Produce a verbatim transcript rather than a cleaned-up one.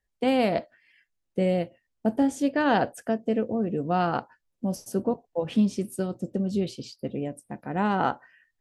て、で、私が使ってるオイルは、もうすごくこう品質をとても重視してるやつだから、